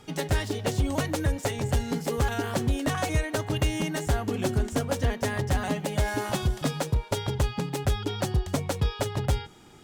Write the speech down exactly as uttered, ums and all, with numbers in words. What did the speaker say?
ita tashi da shi wannan sai tsuntsuwa ni na yarda kuɗi na sabulu kan sabata ta ta biya